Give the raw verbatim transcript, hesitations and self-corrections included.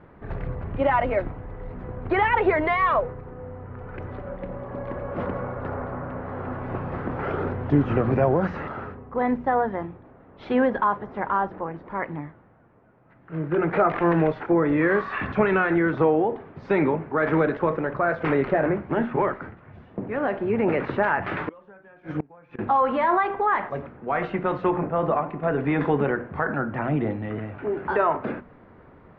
Get out of here. Get out of here now! Dude, you know who that was? Gwen Sullivan. She was Officer Osborne's partner. I've been a cop for almost four years. twenty-nine years old, single, graduated twelfth in her class from the academy. Nice work. You're lucky you didn't get shot. We also have to answer some questions. Oh, yeah? Like what? Like why she felt so compelled to occupy the vehicle that her partner died in. Uh, Don't.